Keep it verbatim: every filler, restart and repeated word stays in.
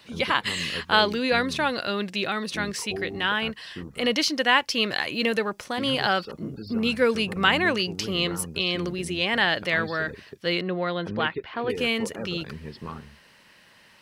Yeah. Uh, Louis Armstrong owned the Armstrong Secret Nine. In addition to that team, you know, there were plenty of Negro League minor league teams in Louisiana. There were the New Orleans Black Pelicans, the